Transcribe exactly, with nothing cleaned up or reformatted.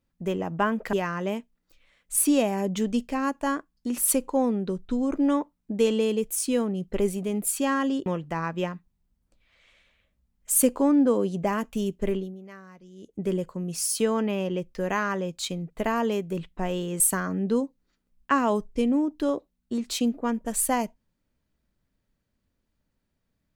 della Banca Mondiale si è aggiudicata il secondo turno delle elezioni presidenziali in Moldavia. Secondo i dati preliminari della Commissione elettorale centrale del paese, Sandu ha ottenuto il cinquantasette